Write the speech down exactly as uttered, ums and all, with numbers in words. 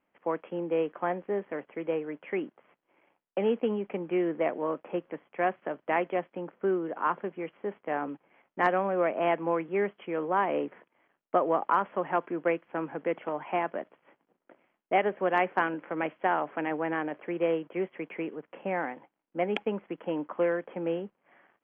fourteen-day cleanses or three-day retreats. Anything you can do that will take the stress of digesting food off of your system not only will add more years to your life, but will also help you break some habitual habits. That is what I found for myself when I went on a three-day juice retreat with Karen. Many things became clearer to me.